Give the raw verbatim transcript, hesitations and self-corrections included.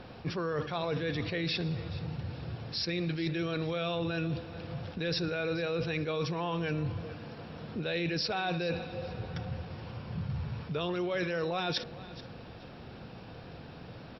for a college education, seem to be doing well, then this or that or the other thing goes wrong, and they decide that the only way their lives